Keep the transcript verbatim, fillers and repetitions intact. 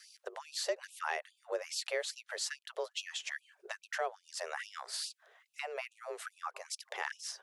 The boy signified, with a scarcely perceptible gesture, that the trouble was in the house, and made room for Hawkins to pass.